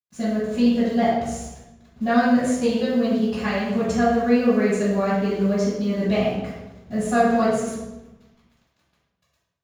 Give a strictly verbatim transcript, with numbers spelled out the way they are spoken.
and with fevered lips, knowing that Stephen, when he came, would tell the real reason why he had loitered near the bank, and so Boyd's